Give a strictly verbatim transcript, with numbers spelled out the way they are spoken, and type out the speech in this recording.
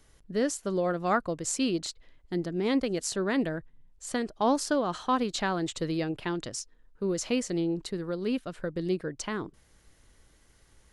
This the Lord of Arkle besieged, and demanding its surrender, sent also a haughty challenge to the young countess, who was hastening to the relief of her beleaguered town.